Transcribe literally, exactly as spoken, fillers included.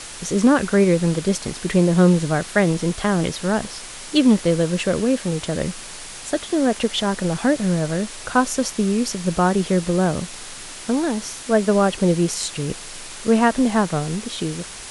This is not greater than the distance between the homes of our friends in town is for us, even if they live a short way from each other. Such an electric shock in the heart, however, costs us the use of the body here below, unless, like the watchman of East Street, we happen to have on the shoes of